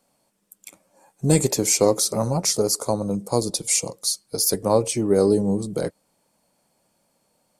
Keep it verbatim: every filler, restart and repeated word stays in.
Negative shocks are much less common than positive shocks, as technology rarely moves backwards.